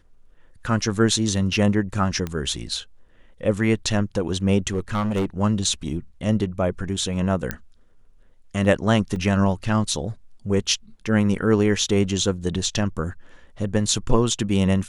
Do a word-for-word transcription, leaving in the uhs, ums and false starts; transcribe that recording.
Controversies engendered controversies. Every attempt that was made to accommodate one dispute ended by producing another. And at length the General Council, which, during the earlier stages of the distemper, had been supposed to be an